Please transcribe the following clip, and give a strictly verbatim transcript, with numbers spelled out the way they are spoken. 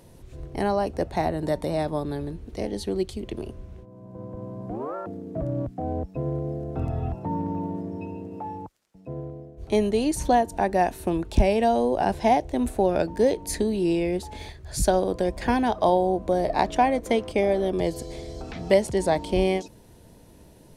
And I like the pattern that they have on them, and they're just really cute to me. And these flats I got from Kato. I've had them for a good two years, so they're kind of old, but I try to take care of them as best as I can.